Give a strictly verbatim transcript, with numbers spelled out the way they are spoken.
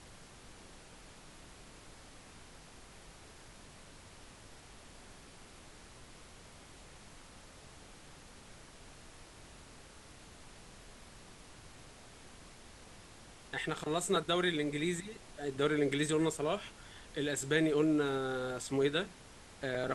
احنا خلصنا الدوري الانجليزي. الدوري الانجليزي قلنا صلاح. الاسباني قلنا اسمه ايه ده، آه